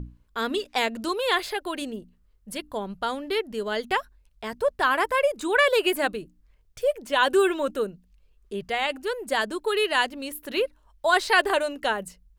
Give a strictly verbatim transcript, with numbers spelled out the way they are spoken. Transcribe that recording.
আমি একদমই আশা করিনি যে কম্পাউন্ডের দেওয়ালটা এত তাড়াতাড়ি জোড়া লেগে যাবে, ঠিক জাদুর মতন! এটা একজন জাদুকরী রাজমিস্ত্রির অসাধারণ কাজ।